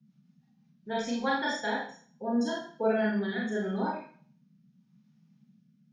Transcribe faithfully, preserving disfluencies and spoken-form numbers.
Dels cinquanta estats, onze foren anomenats en honor